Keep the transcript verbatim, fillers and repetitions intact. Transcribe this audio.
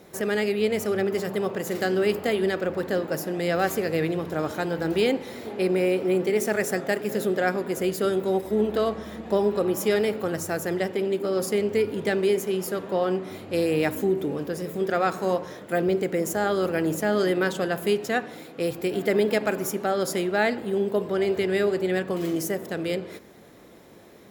La semana que viene seguramente ya estemos presentando esta y una propuesta de educación media básica que venimos trabajando también. Eh, me, me interesa resaltar que este es un trabajo que se hizo en conjunto con comisiones, con las asambleas técnico-docentes y también se hizo con eh, AFUTU. Entonces fue un trabajo realmente pensado, organizado de mayo a la fecha este, y también que ha participado Ceibal y un componente nuevo que tiene que ver con UNICEF también.